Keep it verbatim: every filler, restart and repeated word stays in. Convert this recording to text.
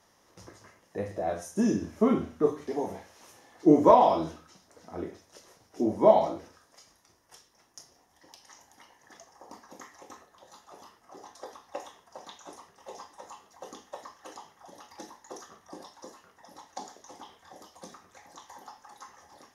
Detta är stilfull. Duktig var vi. Oval. Allé. Oval.